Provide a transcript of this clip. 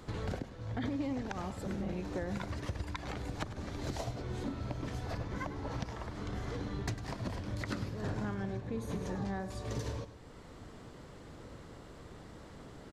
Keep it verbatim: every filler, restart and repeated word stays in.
Onion blossom maker. How many pieces it has.